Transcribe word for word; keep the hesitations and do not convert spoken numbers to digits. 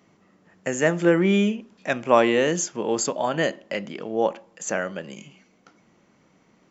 exemplary employers were also honoured at the award ceremony